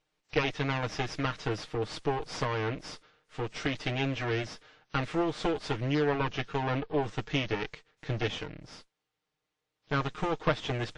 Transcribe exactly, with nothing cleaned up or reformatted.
Gait analysis matters for sports science, for treating injuries, and for all sorts of neurological and orthopedic conditions. Now, the core question this